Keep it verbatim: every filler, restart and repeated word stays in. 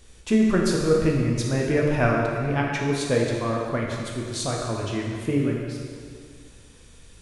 Two principal opinions may be upheld in the actual state of our acquaintance with the psychology of the feelings.